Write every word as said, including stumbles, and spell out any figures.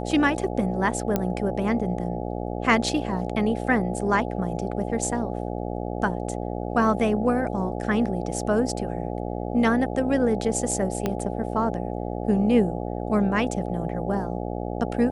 She might have been less willing to abandon them had she had any friends like-minded with herself. But, while they were all kindly disposed to her, none of the religious associates of her father, who knew, or might have known her well, approved